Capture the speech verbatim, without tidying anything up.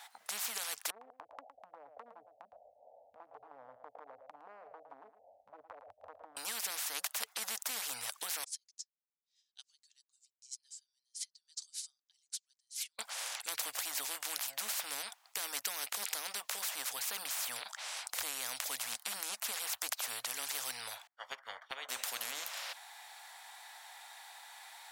décide d'arrêter. Ni aux insectes et des terrines aux insectes. Après que la covid dix-neuf a menacé de mettre fin à l'exploitation, l'entreprise rebondit doucement, permettant à Quentin de poursuivre sa mission, créer un produit unique et respectueux de l'environnement. En fait, quand on travaille des produits,